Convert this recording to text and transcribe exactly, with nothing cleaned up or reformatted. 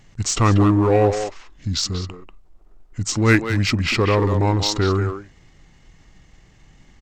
"It's time we were off," he said. "It's late, we should be shut out of the monastery."